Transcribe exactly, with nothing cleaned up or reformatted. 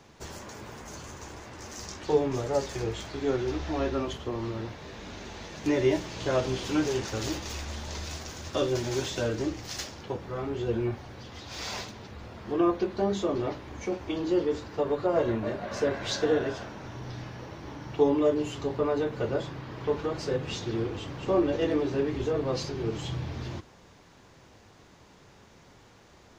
Tohumları atıyoruz. Bu gördüğünüz maydanoz tohumları. Nereye? Kağıdın üstüne değil tabii. Az önce gösterdiğim toprağın üzerine. Bunu attıktan sonra çok ince bir tabaka halinde serpiştirerek tohumların üstü kapanacak kadar toprak serpiştiriyoruz. Sonra elimizle bir güzel bastırıyoruz.